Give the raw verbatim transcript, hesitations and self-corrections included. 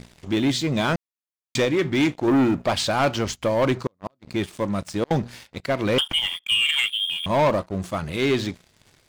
bellissimo anche Serie B col passaggio storico, no? Di che formazione e Carletti ora con Fanesi